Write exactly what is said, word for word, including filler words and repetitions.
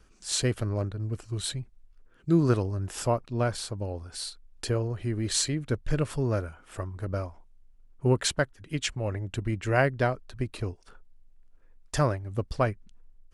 safe in London with Lucy, knew little and thought less of all this, till he received a pitiful letter from Gabelle, who expected each morning to be dragged out to be killed, telling of the plight